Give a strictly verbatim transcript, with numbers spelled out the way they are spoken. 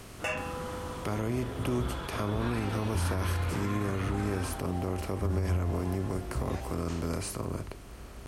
برای دوگ تمام اینها با سختگیری از روی استانداردها و مهربانی با کارکنان به دست آمد.